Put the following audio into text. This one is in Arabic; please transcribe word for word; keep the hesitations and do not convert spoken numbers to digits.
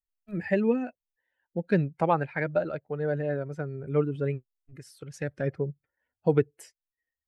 إمم، حلوة ممكن طبعًا الحاجات بقى الأيقونية بقى اللي هي مثلًا Lord of the Rings الثلاثية بتاعتهم، Hobbit